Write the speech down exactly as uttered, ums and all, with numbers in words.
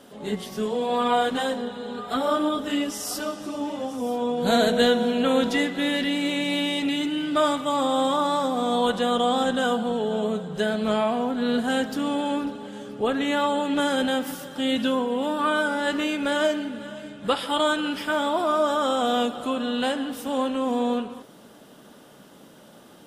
يجثو على الأرض السكون، هذا ابن جبريل مضى وجرى له الدمع الهتون، واليوم نفقد عالما بحرا حوى كل الفنون.